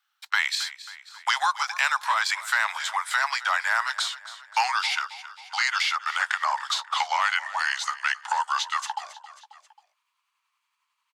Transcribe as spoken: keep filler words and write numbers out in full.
Space. We work with enterprising families when family dynamics, ownership, leadership, and economics collide in ways that make progress difficult.